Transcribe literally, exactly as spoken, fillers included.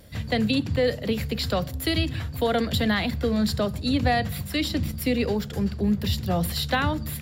Dann weiter Richtung Stadt Zürich. Vor dem Schöneich-Tunnel steht einwärts zwischen Zürich Ost und Unterstrasse staut.